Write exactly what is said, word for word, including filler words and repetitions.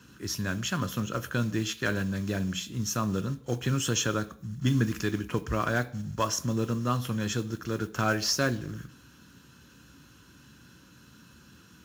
esinlenmiş ama sonuç Afrika'nın değişik yerlerinden gelmiş insanların okyanus aşarak bilmedikleri bir toprağa ayak basmalarından sonra yaşadıkları tarihsel